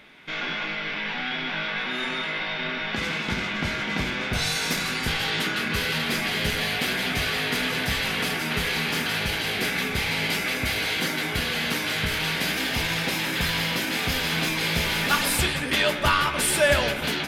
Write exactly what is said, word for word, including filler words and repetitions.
I'm sitting here by myself,